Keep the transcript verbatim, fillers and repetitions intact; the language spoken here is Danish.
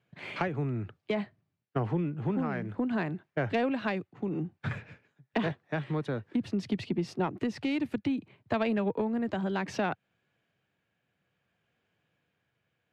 Hajhunden? Ja. Nå, hun, hundhajen. Hundhajen. Ja. Revlehajhunden. Ja, ja, ja, modtaget. Ibsen, skib, skibis. Nå, det skete, fordi der var en af ungerne, der havde lagt sig